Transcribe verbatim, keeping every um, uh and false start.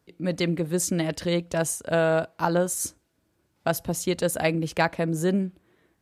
mit dem Gewissen erträgt, dass äh, alles, was passiert ist, eigentlich gar keinen Sinn